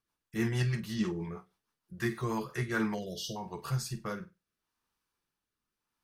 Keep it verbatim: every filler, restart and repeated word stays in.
Émile Guillaume décore également la chambre principale.